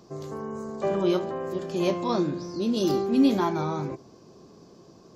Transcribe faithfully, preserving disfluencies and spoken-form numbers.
그리고 옆, 이렇게 예쁜 미니 미니 나는